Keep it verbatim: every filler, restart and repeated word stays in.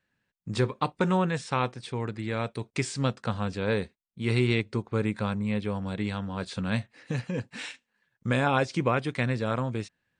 جب اپنوں نے ساتھ چھوڑ دیا تو قسمت کہاں جائے، یہی ایک دکھ بھری کہانی ہے جو ہماری ہم آج سنائیں۔ میں آج کی بات جو کہنے جا رہا ہوں